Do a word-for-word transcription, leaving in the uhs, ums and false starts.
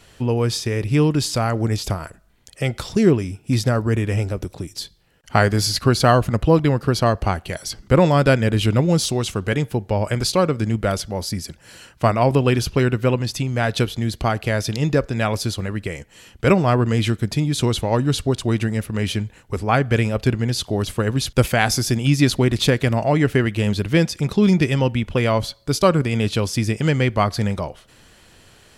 Loa said he'll decide when it's time, and clearly he's not ready to hang up the cleats. Hi, this is Chris Howard from the Plugged In with Chris Howard podcast. Bet Online dot net is your number one source for betting football and the start of the new basketball season. Find all the latest player developments, team matchups, news, podcasts, and in-depth analysis on every game. BetOnline remains your continued source for all your sports wagering information with live betting, up-to-the-minute scores for every the fastest and easiest way to check in on all your favorite games and events, including the M L B playoffs, the start of the N H L season, M M A, boxing, and golf.